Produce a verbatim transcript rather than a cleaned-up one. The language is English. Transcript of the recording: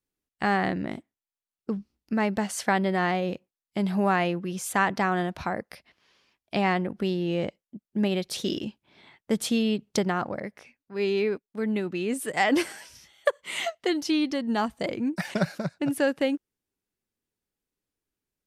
um, my best friend and I in Hawaii, we sat down in a park and we made a tea. The tea did not work. We were newbies and the tea did nothing. And so thank